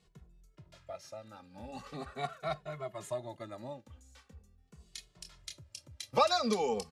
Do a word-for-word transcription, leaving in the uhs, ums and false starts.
Passar na mão? Vai passar alguma coisa na mão? Valendo!